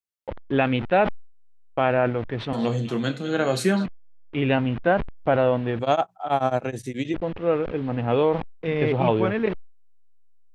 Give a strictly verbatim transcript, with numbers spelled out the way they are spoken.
la mitad para lo que son los instrumentos de grabación y la mitad para donde va a recibir y controlar el manejador de Eh, esos y audios. ponele